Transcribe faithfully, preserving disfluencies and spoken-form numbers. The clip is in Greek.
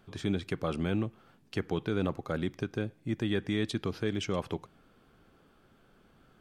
της είναι σκεπασμένο και ποτέ δεν αποκαλύπτεται, είτε γιατί έτσι το θέλησε ο αυτοκράτορας.